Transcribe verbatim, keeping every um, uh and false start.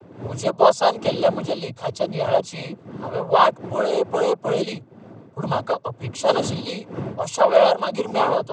म्हज्या बॉसान केल्ल्या म्हज्या लेखाच्या नियाळाची हांवें वाट पळय पळय पळयली, पूण म्हाका अपेक्षा नाशिल्ली अशा वेळार मागीर मेळ्ळो तो.